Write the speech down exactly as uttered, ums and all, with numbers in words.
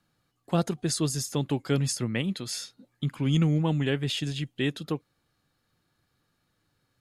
Quatro pessoas estão tocando instrumentos? Incluindo uma mulher vestida de preto tocando